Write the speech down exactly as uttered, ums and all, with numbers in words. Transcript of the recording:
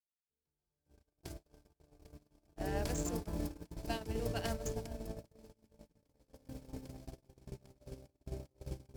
آه بس بعمله بقى مثلا